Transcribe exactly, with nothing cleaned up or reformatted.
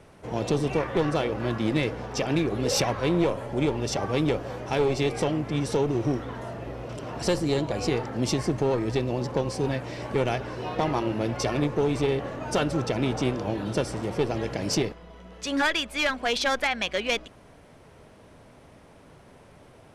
哦，就是说用在我们里内奖励我们的小朋友，鼓励我们的小朋友，还有一些中低收入户。这次也很感谢我们新世博有限公司呢，又来帮忙我们奖励拨一些赞助奖励金，哦，我们在此也非常的感谢。锦和里资源回收在每个月底。